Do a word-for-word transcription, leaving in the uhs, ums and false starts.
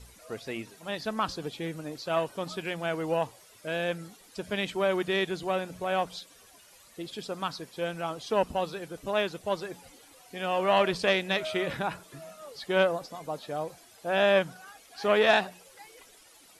for a season. I mean, it's a massive achievement in itself, considering where we were. Um, to finish where we did as well in the playoffs, it's just a massive turnaround. It's so positive. The players are positive. You know, we're already saying next year. Skirt, that's not a bad shout. Um, so, yeah,